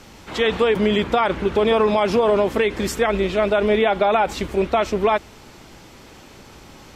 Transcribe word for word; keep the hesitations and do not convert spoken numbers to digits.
Cei doi militari, plutonierul major Onofrei Cristian din Jandarmeria Galați și fruntașul Vlad